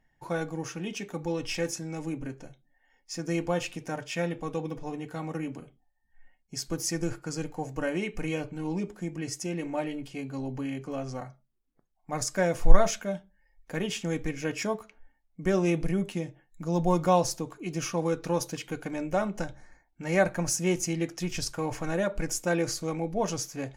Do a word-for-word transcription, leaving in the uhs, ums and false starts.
Сухая груша личико было тщательно выбрито. Седые бачки торчали, подобно плавникам рыбы. Из-под седых козырьков бровей приятной улыбкой блестели маленькие голубые глаза. Морская фуражка, коричневый пиджачок, белые брюки, голубой галстук и дешевая тросточка коменданта на ярком свете электрического фонаря предстали в своем убожестве